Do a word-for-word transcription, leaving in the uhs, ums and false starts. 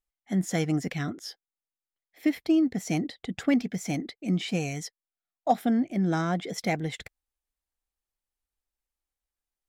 and savings accounts, fifteen percent to twenty percent in shares, often in large established.